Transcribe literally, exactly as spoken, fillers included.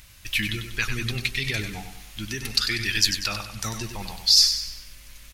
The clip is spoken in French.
L'étude permet donc également de démontrer des résultats d'indépendance.